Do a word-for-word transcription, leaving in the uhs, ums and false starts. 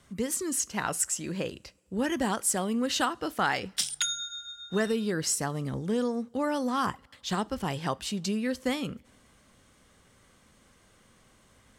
Business tasks you hate. What about selling with Shopify? Whether you're selling a little or a lot, Shopify helps you do your thing.